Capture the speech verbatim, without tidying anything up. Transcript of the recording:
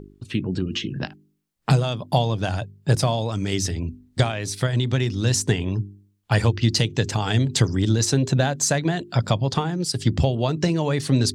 people to achieve that. I love all of that. It's all amazing. Guys, for anybody listening, I hope you take the time to re-listen to that segment a couple times. If you pull one thing away from this